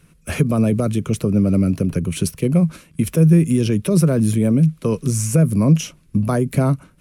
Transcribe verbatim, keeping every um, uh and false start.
chyba najbardziej kosztownym elementem tego wszystkiego i wtedy, jeżeli to zrealizujemy, to z zewnątrz bajka